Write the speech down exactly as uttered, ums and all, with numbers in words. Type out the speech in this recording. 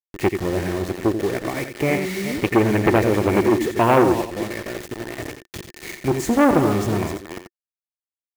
sitten voi on se puku ja kaikkea. Ja kyllähän ne pitäisi osata nyt yksi auto korjata, jos menee. Mut suoraan sanoen,